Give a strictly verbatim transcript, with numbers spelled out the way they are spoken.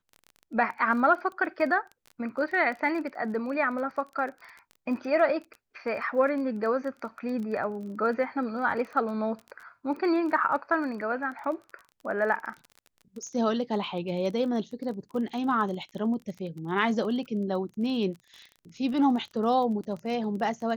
بح- عماله افكر كده من كتر العرسان اللي بتقدموا لي، عماله افكر انت ايه رايك في حوار ان الجواز التقليدي او الجواز اللي احنا بنقول عليه صالونات ممكن ينجح اكتر من الجواز عن حب ولا لا؟ بصي هقول لك على حاجه، هي دايما الفكره بتكون قايمه على الاحترام والتفاهم. انا عايزه اقول لك ان لو اتنين في بينهم احترام وتفاهم بقى، سواء